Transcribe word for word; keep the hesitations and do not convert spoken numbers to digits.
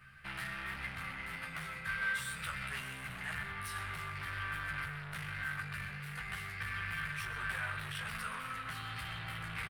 Je regarde et j'attends, et